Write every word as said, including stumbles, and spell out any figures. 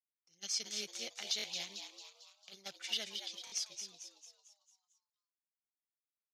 De nationalité algérienne, elle n'a plus jamais quitté son pays.